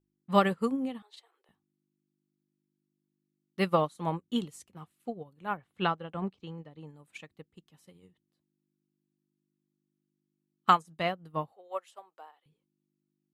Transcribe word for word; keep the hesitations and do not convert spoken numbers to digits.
Var det hunger han kände? Det var som om ilskna fåglar fladdrade omkring där inne och försökte picka sig ut. Hans bädd var hård som berg.